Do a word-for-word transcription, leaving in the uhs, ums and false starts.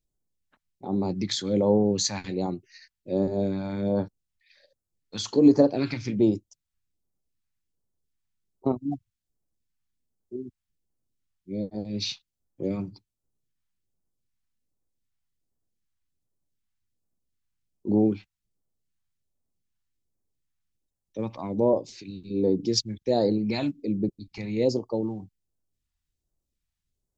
يا عم هديك سؤال اهو سهل يا عم. آه... اذكر لي ثلاث اماكن في البيت. ماشي. يلا. قول. ثلاث اعضاء في الجسم بتاعي: القلب، البنكرياس، القولون.